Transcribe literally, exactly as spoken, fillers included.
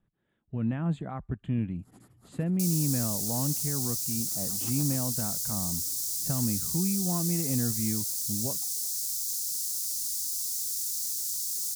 Well, now's your opportunity. Send me an email at lawn care rookie at gmail dot com. Tell me who you want me to interview, what